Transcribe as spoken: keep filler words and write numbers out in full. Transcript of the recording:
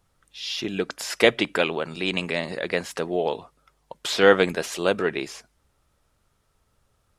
She looked skeptical when leaning against the wall, observing the celebrities.